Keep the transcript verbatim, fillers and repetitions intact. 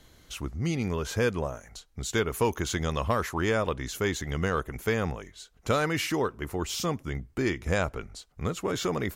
with meaningless headlines instead of focusing on the harsh realities facing American families. Time is short before something big happens, and that's why so many